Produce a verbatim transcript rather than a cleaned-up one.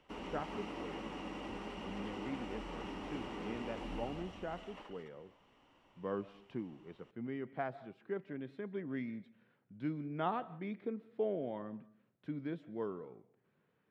chapter twelve, and you're reading it, verse two. And that's Romans chapter twelve, verse two. It's a familiar passage of Scripture, and it simply reads, "Do not be conformed to this world,